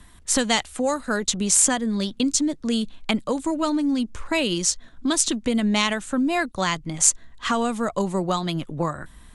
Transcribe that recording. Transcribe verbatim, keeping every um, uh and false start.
so that for her to be suddenly, intimately, and overwhelmingly praised must have been a matter for mere gladness, however overwhelming it were.